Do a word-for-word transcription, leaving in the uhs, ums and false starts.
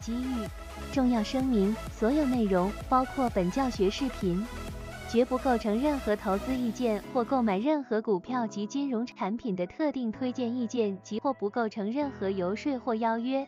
机遇。重要声明：所有内容，包括本教学视频，绝不构成任何投资意见或购买任何股票及金融产品的特定推荐意见及或不构成任何游说或邀约。